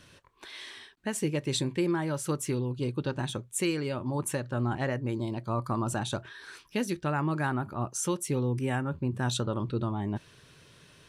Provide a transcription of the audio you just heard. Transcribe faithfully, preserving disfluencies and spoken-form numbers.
Beszélgetésünk témája a szociológiai kutatások célja, módszertana, eredményeinek alkalmazása. Kezdjük talán magának a szociológiának, mint társadalomtudománynak.